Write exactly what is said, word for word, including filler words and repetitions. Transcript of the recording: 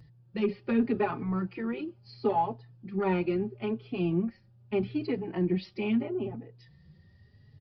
They spoke about Mercury, salt, dragons, and kings, and he didn't understand any of it.